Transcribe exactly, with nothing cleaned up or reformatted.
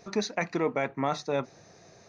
Circus Acrobat must have